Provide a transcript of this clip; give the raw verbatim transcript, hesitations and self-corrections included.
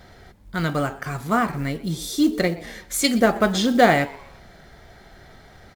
Она была коварной и хитрой, всегда поджидая,